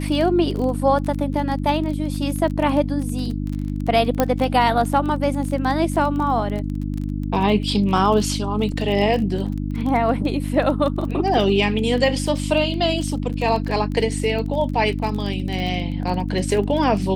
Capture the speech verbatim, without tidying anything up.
filme, o vô tá tentando até ir na justiça pra reduzir. Pra ele poder pegar ela só uma vez na semana e só uma hora. Ai, que mal esse homem, credo. É horrível. Não, e a menina deve sofrer imenso, porque ela, ela cresceu com o pai e com a mãe, né? Ela não cresceu com o avô